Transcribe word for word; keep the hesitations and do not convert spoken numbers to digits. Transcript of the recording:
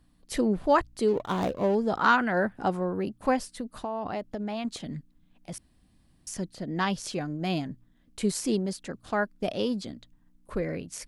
To what do I owe the honor of a request to call at the mansion? As such a nice young man. To see Mister Clark, the agent, queried